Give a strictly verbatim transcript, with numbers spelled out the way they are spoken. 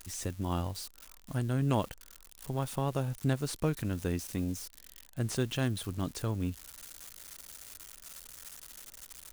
said Myles. "I know not, for my father hath never spoken of these things, and Sir James would not tell me."